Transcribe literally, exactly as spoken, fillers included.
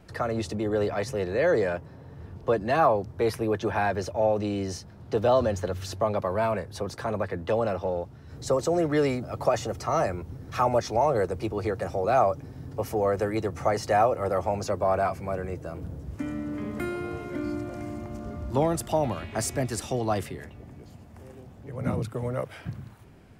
kind of used to be a really isolated area, but now basically what you have is all these developments that have sprung up around it. So it's kind of like a donut hole. So it's only really a question of time, how much longer the people here can hold out before they're either priced out or their homes are bought out from underneath them. Lawrence Palmer has spent his whole life here. When I was growing up,